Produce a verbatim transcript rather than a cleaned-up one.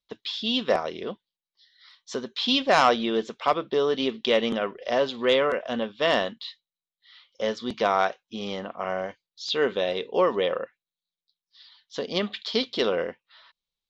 the p-value. So the p-value is the probability of getting a, as rare an event as we got in our survey or rarer. So in particular,